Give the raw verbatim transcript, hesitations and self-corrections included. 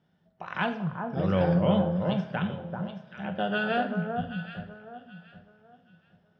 Paz, lo logró. Ahí está.